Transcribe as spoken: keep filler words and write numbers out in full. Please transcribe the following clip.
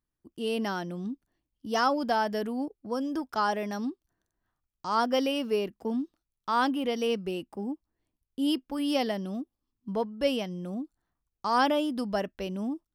ಏನಾನುಮ್ ಯಾವುದಾದರೂ ಒಂದು ಕಾರಣಂ ಆಗಲೇವೇರ್ಕುಂ ಆಗಿರಲೇಬೇಕು ಈ ಪುಯ್ಯಲನು ಬೊಬ್ಬೆಯನ್ನು ಆರೈದು ಬರ್ಪೆನು